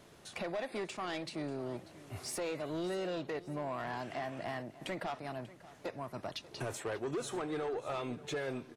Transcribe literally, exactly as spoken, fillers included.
Okay, what if you're trying to save a little bit more and, and, and drink coffee on a bit more of a budget? That's right. Well, this one, you know, um, Jen,